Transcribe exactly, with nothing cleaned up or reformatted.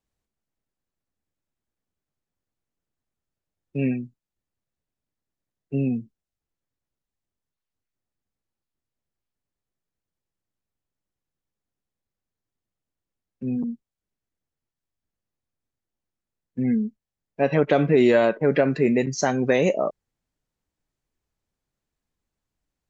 Ừ. Ừ. Ừ. Ừ. Và theo Trâm thì ờ, theo Trâm thì nên săn vé ở